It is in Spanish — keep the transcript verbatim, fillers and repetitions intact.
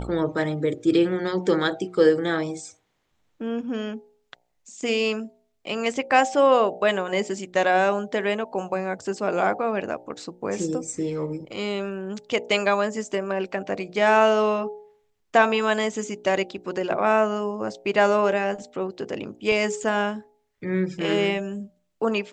como para invertir en un automático de una vez. Ujú. Sí, en ese caso, bueno, necesitará un terreno con buen acceso al agua, ¿verdad? Por Sí, supuesto. sí, obvio. Em, que tenga buen sistema de alcantarillado. También va a necesitar equipos de lavado, aspiradoras, productos de limpieza, Ujú. em,